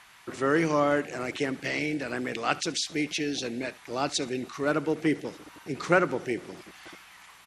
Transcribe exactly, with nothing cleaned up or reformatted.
Very hard, and I campaigned, and I made lots of speeches and met lots of incredible people, incredible people.